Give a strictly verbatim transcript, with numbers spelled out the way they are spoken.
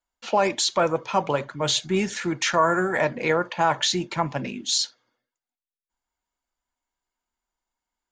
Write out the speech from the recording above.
Flights by the public must be through charter and air taxi companies.